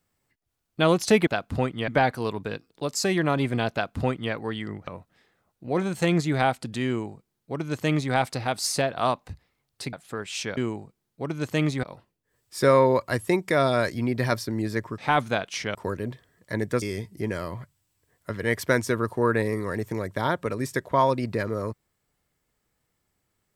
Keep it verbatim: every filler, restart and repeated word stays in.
Now let's take that point yet back a little bit. Let's say you're not even at that point yet where you know. What are the things you have to do? What are the things you have to have set up to get first show? What are the things you... So I think uh, you need to have some music... Rec- have that show. Recorded. And it doesn't, you know, of an expensive recording or anything like that, but at least a quality demo.